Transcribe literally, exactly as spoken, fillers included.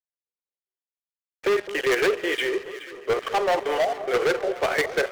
Tel qu'il est rédigé, votre amendement ne répond pas exactement